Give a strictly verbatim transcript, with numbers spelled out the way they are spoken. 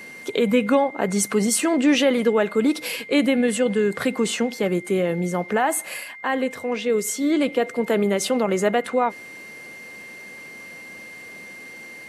et des gants à disposition, du gel hydroalcoolique et des mesures de précaution qui avaient été mises en place. À l'étranger aussi, les cas de contamination dans les abattoirs.